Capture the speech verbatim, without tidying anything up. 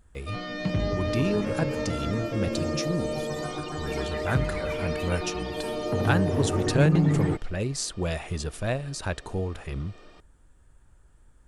Udil ad-Din met a Jew who was a banker and merchant, and was returning from a place where his affairs had called him.